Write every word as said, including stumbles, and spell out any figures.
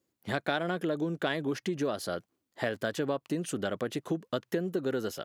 ह्या कारणाक लागून कांय गोश्टी ज्यो आसात, हेल्थाच्या बाबतींत सुदारपाची खूब अत्यंत गरज आसा.